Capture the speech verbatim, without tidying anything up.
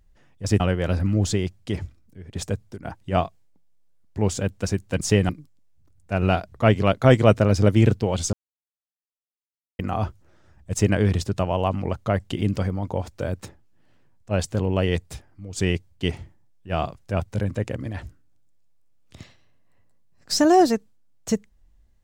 Ja sitten oli vielä se musiikki yhdistettynä. Ja plus, että sitten siinä tällä, kaikilla, kaikilla tällaisilla virtuoosissa että siinä yhdistyi tavallaan mulle kaikki intohimon kohteet, taistelulajit, musiikki ja teatterin tekeminen. Kun sä löysit sit